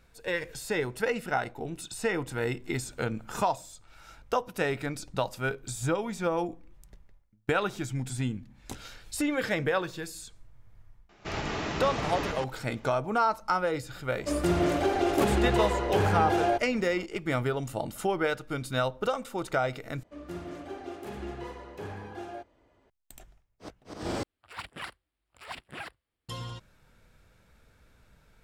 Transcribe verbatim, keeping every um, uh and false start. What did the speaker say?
er C O twee vrijkomt. C O twee is een gas. Dat betekent dat we sowieso belletjes moeten zien. Zien we geen belletjes, dan had er ook geen carbonaat aanwezig geweest. Dus dit was opgave één D. Ik ben Jan Willem van Voorbeter punt n l. Bedankt voor het kijken en...